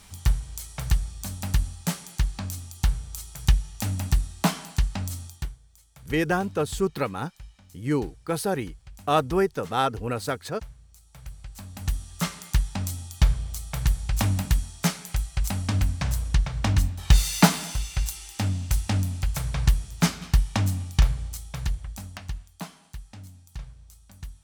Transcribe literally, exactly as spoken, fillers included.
वेदान्त सूत्रमा यो कसरी अद्वैतवाद हुन सक्छ?